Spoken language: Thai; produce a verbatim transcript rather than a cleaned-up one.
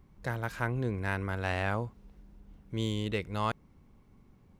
กาลครั้งหนึ่งนานมาแล้วมีเด็กน้อย